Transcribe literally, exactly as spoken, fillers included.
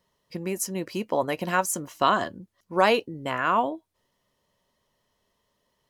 You can meet some new people and they can have some fun. Right now,